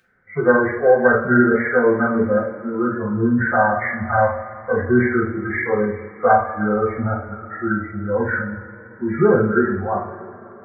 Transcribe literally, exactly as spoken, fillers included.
cigars fall back here that show, remember that the original moonshots and how those boosters were just sort of dropped to the ocean after the trees in the ocean. It was really amazing life.